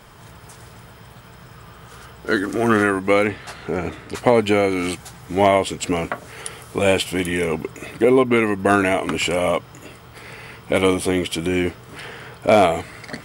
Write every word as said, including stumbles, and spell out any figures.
Hey, good morning everybody. Uh, apologize, it was a while since my last video, but got a little bit of a burnout in the shop. Had other things to do. Uh,